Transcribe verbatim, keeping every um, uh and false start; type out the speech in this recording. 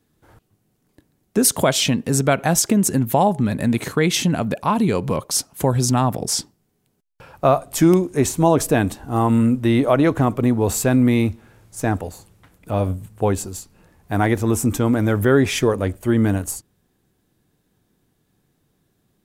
This question is about Eskin's involvement in the creation of the audiobooks for his novels. Uh, to a small extent. Um, the audio company will send me samples of voices, and I get to listen to them, and they're very short, like three minutes.